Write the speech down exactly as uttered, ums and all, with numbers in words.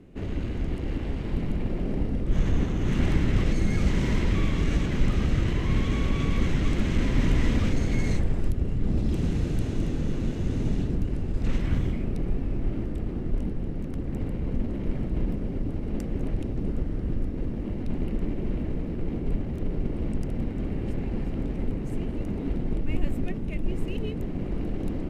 My husband, can we see him?